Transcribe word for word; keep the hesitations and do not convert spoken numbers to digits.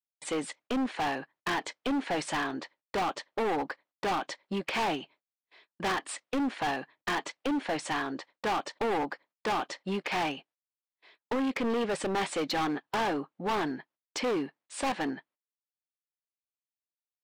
is info at infosound dot org dot U K. That's info at infosound dot org dot U K. Or you can leave us a message on oh one two seven